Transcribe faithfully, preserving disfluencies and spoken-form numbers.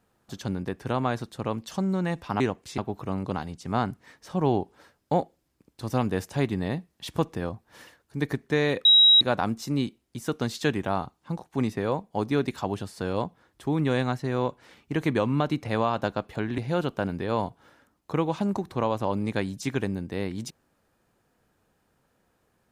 마주쳤는데 드라마에서처럼 첫눈에 반할 일 없이 하고 그런 건 아니지만 서로 어? 저 사람 내 스타일이네 싶었대요. 근데 그때 가 남친이 있었던 시절이라 한국분이세요? 어디 어디 가보셨어요? 좋은 여행하세요? 이렇게 몇 마디 대화하다가 별리 헤어졌다는데요. 그러고 한국 돌아와서 언니가 이직을 했는데 이직